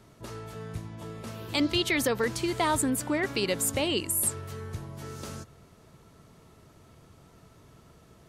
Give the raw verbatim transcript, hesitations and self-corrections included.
and features over two thousand square feet of space.